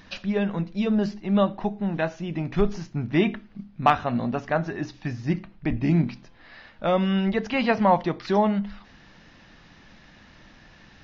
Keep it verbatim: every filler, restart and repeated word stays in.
spielen und ihr müsst immer gucken, dass sie den kürzesten Weg machen und das Ganze ist physikbedingt. Ähm, jetzt gehe ich erstmal auf die Optionen.